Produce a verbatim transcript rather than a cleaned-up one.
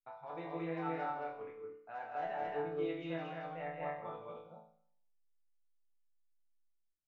হবে বলে আমরা মনে করি, আহ, তাই না? তুমি কি এ বিষয়ে আমার সাথে একমত বলো বলো তো?